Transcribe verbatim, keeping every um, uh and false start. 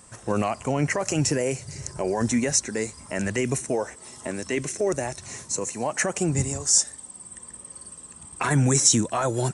We're not going trucking today. I warned you yesterday and the day before and the day before that. So if you want trucking videos, I'm with you. I want